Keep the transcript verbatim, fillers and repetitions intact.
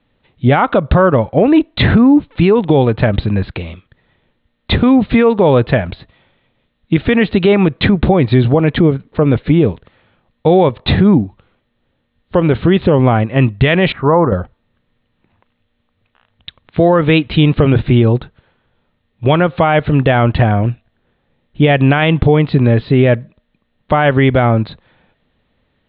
Jakob Poeltl, only two field goal attempts in this game. Two field goal attempts. He finished the game with two points. He was one or two of, from the field. zero of two from the free throw line. And Dennis Schroeder, four of eighteen from the field. one of five from downtown. He had nine points in this. He had five rebounds.